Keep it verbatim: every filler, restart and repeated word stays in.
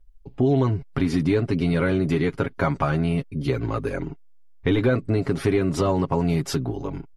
Пулман, президент и генеральный директор компании «Генмодем». Элегантный конференц-зал наполняется гулом.